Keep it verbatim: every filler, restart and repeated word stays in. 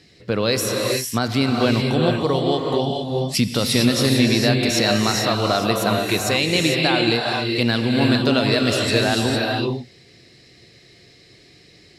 Pero es más bien, bueno, ¿cómo provoco situaciones en mi vida que sean más favorables, aunque sea inevitable que en algún momento de la vida me suceda algo